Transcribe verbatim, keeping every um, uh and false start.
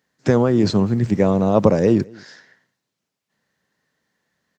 tema y eso no significaba nada para ellos.